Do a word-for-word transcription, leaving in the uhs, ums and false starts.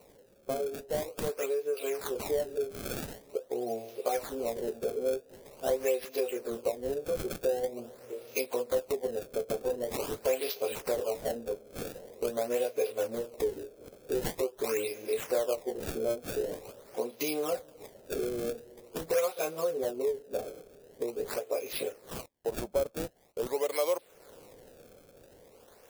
Estamos a través de redes sociales o páginas de internet. Hay medios de reclutamiento que están en contacto con las plataformas digitales para estar bajando de manera permanente esto que está bajo vigilancia continua eh, y trabajando en la lucha de desaparición. Por su parte, el gobernador